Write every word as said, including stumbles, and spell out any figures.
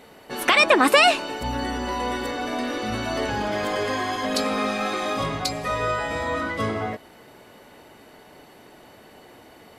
疲れてません。